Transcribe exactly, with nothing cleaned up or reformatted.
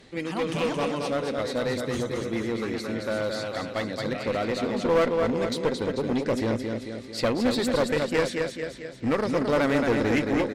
Minutos vamos a repasar este y otros vídeos de distintas campañas electorales y comprobar con un experto en comunicación si algunas estrategias no rozan claramente el ridículo